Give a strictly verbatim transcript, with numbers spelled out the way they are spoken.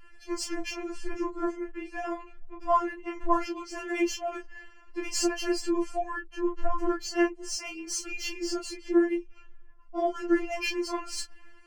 To assumption of federal government be found, upon an impartial examination of it, to be such as to afford, to a proper extent, the same species of security. All the three mentions on